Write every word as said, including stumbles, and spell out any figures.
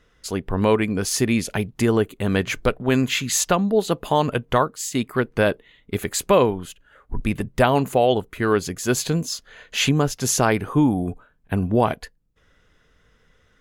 promoting the city's idyllic image, but when she stumbles upon a dark secret that, if exposed, would be the downfall of Pyrrha's existence, she must decide who and what